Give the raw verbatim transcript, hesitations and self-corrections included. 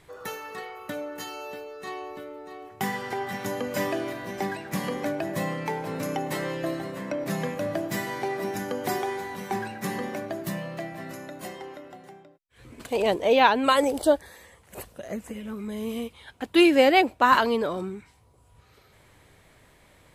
Ayan, ayan, maning so, ay, pero may, ato'y vereng pa ang inoom.